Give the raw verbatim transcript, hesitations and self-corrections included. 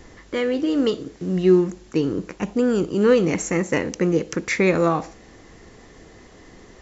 that really made you think I think you know in that sense that when they portray a lot of